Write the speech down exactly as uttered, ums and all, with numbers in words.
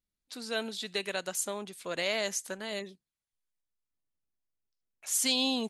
Muitos anos de degradação de floresta, né? Sim,